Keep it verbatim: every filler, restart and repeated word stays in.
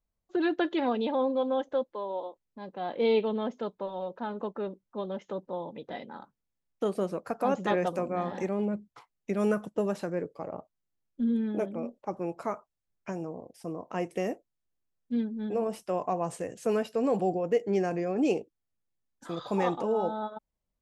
するときも日本語の人と、なんか英語の人と、韓国語の人と、みたいなそうそうそう、関わってる人がいろんな、いろんな言葉喋るから、うん、なんか多分か、あの、その相手の人合わせ、うんうん、その人の母語でになるように、そのコメントを